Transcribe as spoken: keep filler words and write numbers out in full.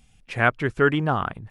Chapter thirty-nine.